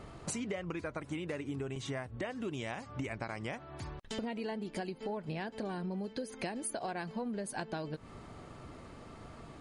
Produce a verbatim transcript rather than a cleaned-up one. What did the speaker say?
Dan berita terkini dari Indonesia dan dunia, di antaranya pengadilan di California telah memutuskan seorang homeless atau